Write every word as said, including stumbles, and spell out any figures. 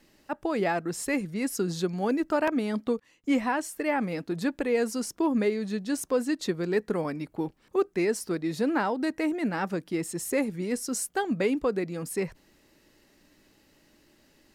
apoiar os serviços de monitoramento e rastreamento de presos por meio de dispositivo eletrônico. O texto original determinava que esses serviços também poderiam ser